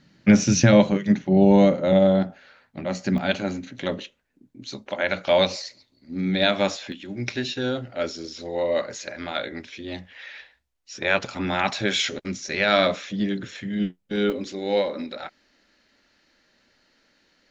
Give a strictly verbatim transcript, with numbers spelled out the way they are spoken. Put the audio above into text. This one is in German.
Und es ist ja auch irgendwo, äh, und aus dem Alter sind wir, glaube ich, so beide raus, mehr was für Jugendliche. Also so ist ja immer irgendwie sehr dramatisch und sehr viel Gefühl und so. Und